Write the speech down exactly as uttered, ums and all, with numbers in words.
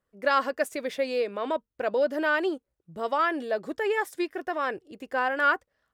ग्राहकस्य विषये मम प्रबोधनानि भवान् लघुतया स्वीकृतवान् इति कारणात्